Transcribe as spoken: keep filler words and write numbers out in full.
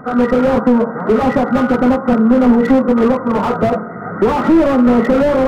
نتنياهو للاسف لم تتمكن من الوصول في الوقت المحدد. واخيرا سيارة